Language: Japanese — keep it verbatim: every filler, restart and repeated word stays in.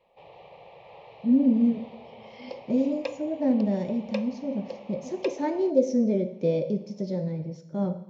うんうん。ええ、そうなんだ。え、楽しそうだ。ね、さっきさんにんで住んでるって言ってたじゃないですか。